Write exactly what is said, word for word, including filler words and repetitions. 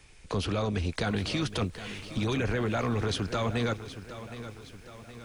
consulado mexicano en Houston, y hoy les revelaron los resultados negativos.